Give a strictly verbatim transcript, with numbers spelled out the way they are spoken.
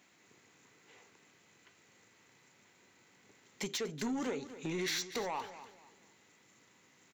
Ты че, дурой или что?